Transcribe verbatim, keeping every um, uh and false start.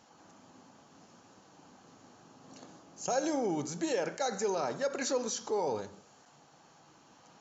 салют сбер как дела я пришел из школы